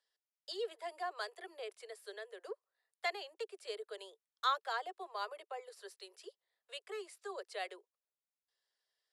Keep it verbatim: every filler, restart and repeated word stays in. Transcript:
ఈ విధంగా మంత్రం నేర్చిన సునందుడు తన ఇంటికి చేరుకొని ఆ కాలపు మామిడిపళ్ళు సృష్టించి విక్రయిస్తూ వచ్చాడు.